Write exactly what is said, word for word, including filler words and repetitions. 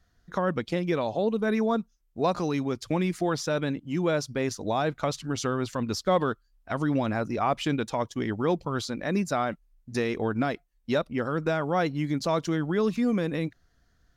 card but can't get a hold of anyone? Luckily, with twenty-four seven U S-based live customer service from Discover, everyone has the option to talk to a real person anytime, day or night. Yep, you heard that right. You can talk to a real human and